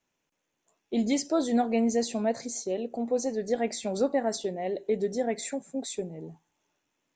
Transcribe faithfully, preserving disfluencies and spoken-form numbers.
Il dispose d'une organisation matricielle composée de directions opérationnelles et de directions fonctionnelles.